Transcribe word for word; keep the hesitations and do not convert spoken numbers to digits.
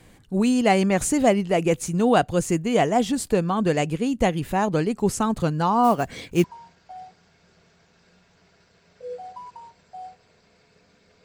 Oui, la M R C Vallée de la Gatineau a procédé à l'ajustement de la grille tarifaire de l'écocentre Nord et